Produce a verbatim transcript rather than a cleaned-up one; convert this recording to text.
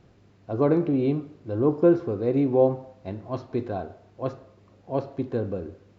According to him, the locals were very warm and hospital hospitable.